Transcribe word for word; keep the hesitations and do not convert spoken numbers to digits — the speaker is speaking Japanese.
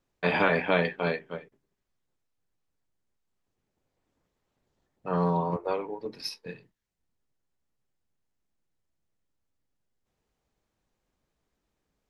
はいはいはいはいはい。ああ、なるほどですね。